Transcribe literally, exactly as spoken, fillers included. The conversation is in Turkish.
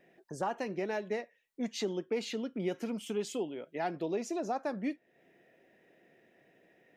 zaten genelde üç yıllık, beş yıllık bir yatırım süresi oluyor. Yani dolayısıyla zaten büyük